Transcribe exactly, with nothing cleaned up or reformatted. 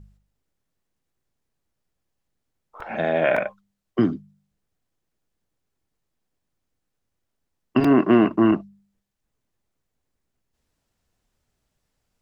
へえ。うん。うんうんうん。